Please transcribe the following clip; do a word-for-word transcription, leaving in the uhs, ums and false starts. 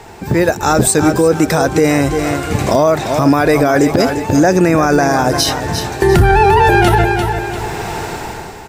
फिर आप सभी को दिखाते हैं और हमारे गाड़ी पे लगने वाला है आज।